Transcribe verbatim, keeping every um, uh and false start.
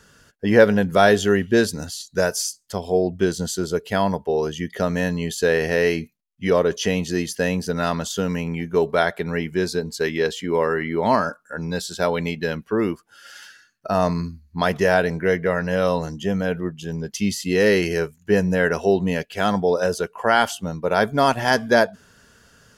You have an advisory business. That's to hold businesses accountable. As you come in, you say, hey, you ought to change these things. And I'm assuming you go back and revisit and say, yes, you are or you aren't. And this is how we need to improve. Um, my dad and Greg Darnell and Jim Edwards and the T C A have been there to hold me accountable as a craftsman, but I've not had that